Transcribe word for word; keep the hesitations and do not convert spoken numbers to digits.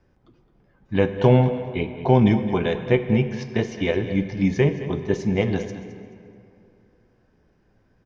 Le ton est connu pour la technique spéciale utilisée pour dessiner le sang.